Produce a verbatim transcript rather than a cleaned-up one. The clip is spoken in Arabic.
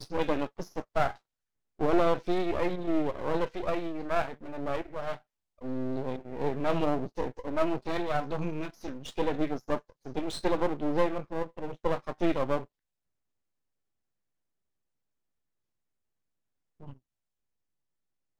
اسمه ده القصه بتاعتي، ولا في اي ولا في اي لاعب من اللعيبه ناموا ناموا تاني عندهم نفس المشكله دي بالظبط. دي مشكله برضه زي ما انت قلت، مشكله خطيره برضه.